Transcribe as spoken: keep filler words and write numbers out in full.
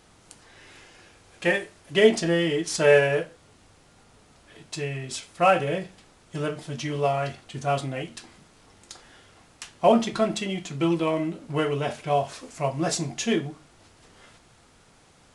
Okay, again today it's uh, it is Friday, eleventh of July two thousand eight. I want to continue to build on where we left off from lesson two